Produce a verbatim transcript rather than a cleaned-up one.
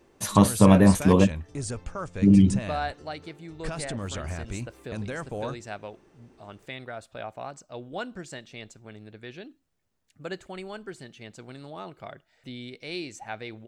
خاصة sama slogan. Is a perfect ten. But like if you look Customers at, for instance, are happy, the Phillies, and therefore, the Phillies have a, on Fangraphs playoff odds a one percent chance of winning the division, but a twenty-one percent chance of winning the wild card. The A's have a